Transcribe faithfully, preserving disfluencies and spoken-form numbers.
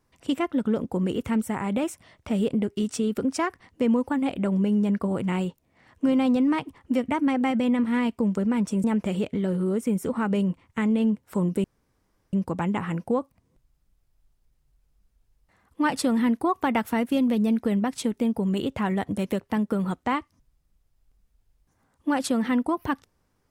Khi các lực lượng của Mỹ tham gia a đếch thể hiện được ý chí vững chắc về mối quan hệ đồng minh nhân cơ hội này. Người này nhấn mạnh việc đáp máy bay B năm mươi hai cùng với màn trình nhằm thể hiện lời hứa gìn giữ hòa bình, an ninh, phồn vinh của bán đảo Hàn Quốc. Ngoại trưởng Hàn Quốc và đặc phái viên về nhân quyền Bắc Triều Tiên của Mỹ thảo luận về việc tăng cường hợp tác. Ngoại trưởng Hàn Quốc Park